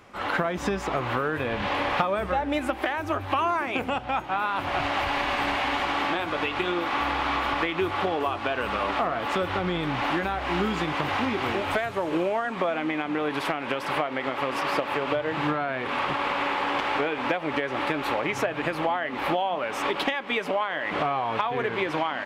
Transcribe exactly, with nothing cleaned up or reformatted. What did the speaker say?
Crisis averted. However, that means the fans were fine. Man, but they do they do pull a lot better though. All right, so I mean, you're not losing completely. The fans were worn, but I mean, I'm really just trying to justify making myself feel better. Right. But definitely Jason Tim's fault. He said his wiring flawless. It can't be his wiring. Oh, How dude. would it be his wiring?